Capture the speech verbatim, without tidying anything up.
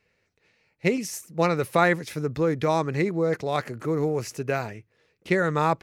He's one of the favourites for the Blue Diamond. He worked like a good horse today. Kerem Up